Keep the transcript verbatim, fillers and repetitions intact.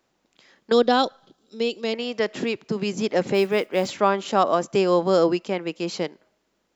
no doubt make many the trip to visit a favourite restaurant shop or stay over a weekend vacation